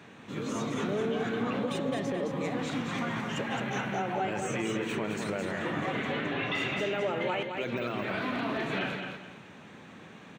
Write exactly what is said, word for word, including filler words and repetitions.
Which one nasa loob niya? Uh, white. Let's see which one is better. Dalawa, white. Plug na lang ako.